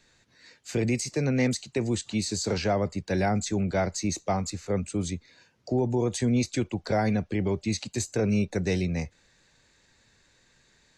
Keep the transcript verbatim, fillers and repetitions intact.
В редиците на немските войски се сражават италианци, унгарци, испанци, французи, колаборационисти от Украйна, прибалтийските страни и къде ли не.